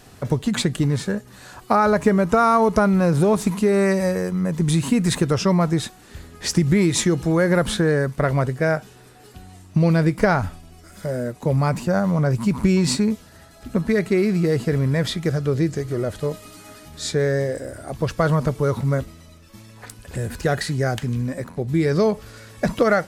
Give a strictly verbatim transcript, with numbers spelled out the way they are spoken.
Από εκεί ξεκίνησε, αλλά και μετά όταν δόθηκε με την ψυχή της και το σώμα της στην ποίηση, όπου έγραψε πραγματικά μοναδικά ε, κομμάτια, μοναδική ποίηση, την οποία και η ίδια έχει ερμηνεύσει και θα το δείτε και όλο αυτό σε αποσπάσματα που έχουμε ε, φτιάξει για την εκπομπή εδώ. Ε, τώρα